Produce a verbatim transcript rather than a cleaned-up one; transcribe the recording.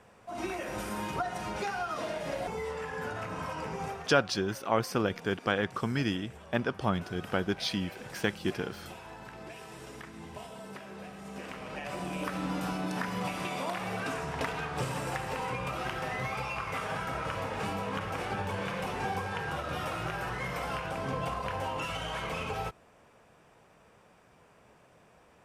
Judges are selected by a committee and appointed by the chief executive.